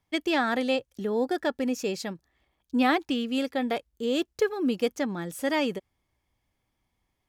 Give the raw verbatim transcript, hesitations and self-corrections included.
രണ്ടായിരത്തിയാറിലെ ലോകകപ്പിന് ശേഷം ഞാൻ ടിവിയിൽ കണ്ട ഏറ്റവും മികച്ച മത്സരാ ഇത്.